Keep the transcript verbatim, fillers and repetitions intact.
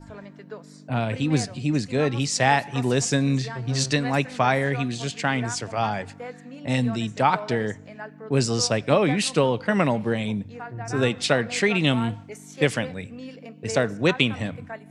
Uh, he was he was good. He sat, he listened. He just didn't like fire. He was just trying to survive. And the doctor was just like, "Oh, you stole a criminal brain." So they started treating him differently. They started whipping him.